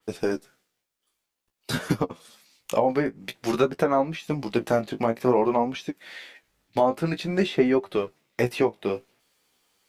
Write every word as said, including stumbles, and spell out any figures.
Evet, evet. Ama be- burada bir tane almıştım. Burada bir tane Türk marketi var. Oradan almıştık. Mantının içinde şey yoktu. Et yoktu.